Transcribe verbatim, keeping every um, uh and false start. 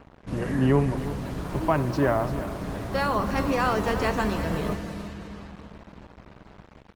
你你有放假？对啊，我 happy hour 再加上你的名。